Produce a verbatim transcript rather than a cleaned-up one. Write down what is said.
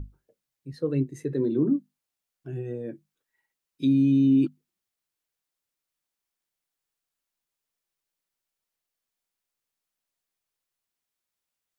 ISO veintisiete mil uno. eh, y